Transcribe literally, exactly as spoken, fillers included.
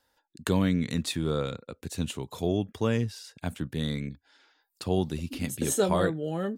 going into a, a potential cold place after being told that he can't be a Somewhere part warm.